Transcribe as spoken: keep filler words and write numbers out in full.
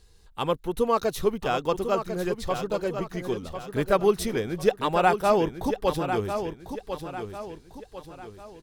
আমার প্রথম আঁকা ছবিটা গতকাল তিন হাজার ছশো টাকায় বিক্রি করলাম। ক্রেতা বলছিলেন যে আমার আঁকা ওর খুব পছন্দ হয়েছে।